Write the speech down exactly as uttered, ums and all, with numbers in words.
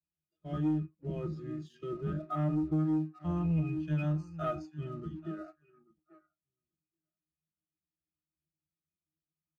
های بازریز شده الگوریتم‌ها ممکن است تصمیم بگیرند.